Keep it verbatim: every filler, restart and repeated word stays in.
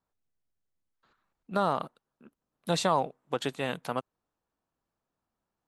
那那像我之前咱们